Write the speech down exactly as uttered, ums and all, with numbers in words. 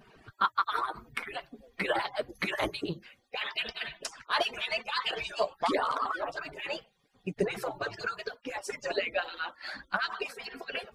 Granny अरे granny क्या कर रही हो? क्या ग्रैनी, इतने सब बंद करोगे तो कैसे चलेगा? आपकी फेल फोन